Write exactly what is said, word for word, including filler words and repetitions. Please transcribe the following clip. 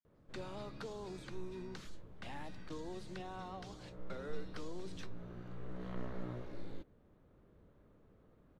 Dog goes woof, cat goes meow, bird goes